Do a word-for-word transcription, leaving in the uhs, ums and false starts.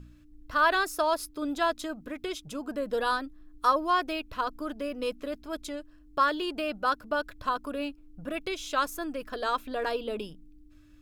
ठारां सौ सतुंजा च ब्रिटिश जुग दे दुरान, आउवा दे ठाकुर दे नेतृत्व च पाली दे बक्ख बक्ख ठाकुरें ब्रिटिश शासन दे खलाफ लड़ाई लड़ी।